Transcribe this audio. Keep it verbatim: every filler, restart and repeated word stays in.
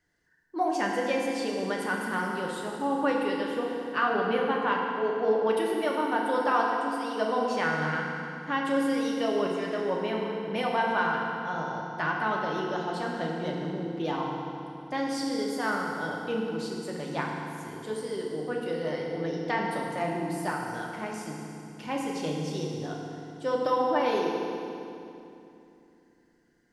梦想这件事情，我们常常有时候会觉得说啊，我没有办法，我我我就是没有办法做到，它就是一个梦想啊，它就是一个我觉得我没有没有办法呃达到的一个好像很远的目标。但事实上，呃，并不是这个样子。就是我会觉得，我们一旦走在路上了，开始开始前进了，就都会